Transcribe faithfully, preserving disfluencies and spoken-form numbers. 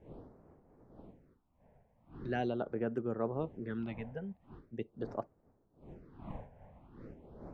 لا لا لا، بجد جربها جامدة جدا. بت... بتقطع